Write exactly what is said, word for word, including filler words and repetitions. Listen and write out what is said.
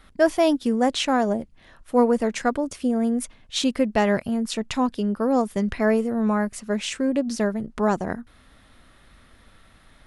No thank you, let Charlotte, for with her troubled feelings she could better answer talking girls than parry the remarks of her shrewd observant brother.